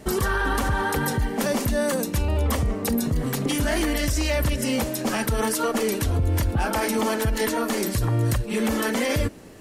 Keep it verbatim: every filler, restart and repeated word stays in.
The way you see everything, I could have spoken. I buy you one of the novice. You know my name.